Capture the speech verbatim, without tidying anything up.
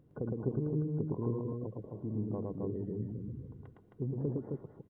Category of human population.